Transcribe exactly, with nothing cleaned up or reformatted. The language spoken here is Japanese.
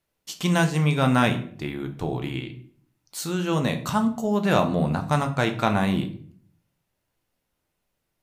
聞き馴染みがないっていう通り、通常ね、観光ではもうなかなか行かない